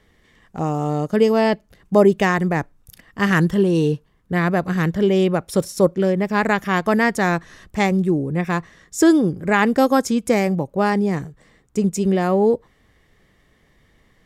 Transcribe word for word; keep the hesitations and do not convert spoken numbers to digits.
เอ่อเขาเรียกว่าบริการแบบอาหารทะเลนะแบบอาหารทะเลแบบสดๆเลยนะคะราคาก็น่าจะแพงอยู่นะคะซึ่งร้านก็ก็ชี้แจงบอกว่าเนี่ยจริงๆแล้ว